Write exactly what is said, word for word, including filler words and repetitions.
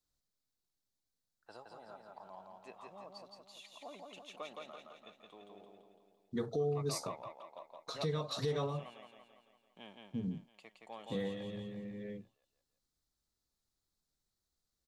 どこになるのかな。で、で、で、近いっちゃ近いんじゃない？えっと、旅行ですか？掛川、掛川。うんうん。結婚して。えー